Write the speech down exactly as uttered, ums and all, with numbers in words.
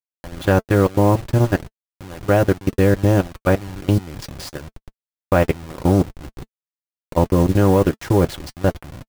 I was out there a long time, and I'd rather be there now fighting the Indians instead of fighting my own people, although no other choice was left me.